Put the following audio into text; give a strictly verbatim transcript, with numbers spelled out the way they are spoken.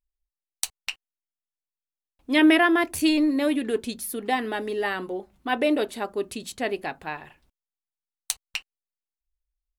Nyamera matin ne oyudo tich Sudan ma milambo, ma bende ochako tich tarik apar.